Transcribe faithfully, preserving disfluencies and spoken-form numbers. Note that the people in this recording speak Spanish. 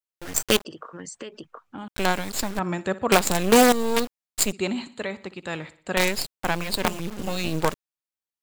estético, como estético. Ah, claro, exactamente, por la salud. Si tienes estrés, te quita el estrés. Para mí eso era muy, muy importante.